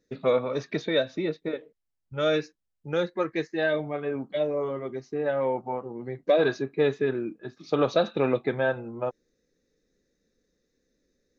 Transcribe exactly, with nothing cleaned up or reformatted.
Dijo, es que soy así, es que no es, no es porque sea un maleducado o lo que sea, o por mis padres, es que es el, es- son los astros los que me han, me han-